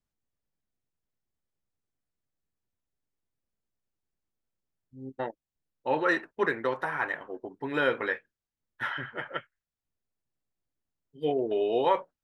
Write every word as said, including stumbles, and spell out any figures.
โอ้ไปพูดถึงโดตาเนี่ยโอ้โหผมเพิ่งเลิกไปเลยโอ้โห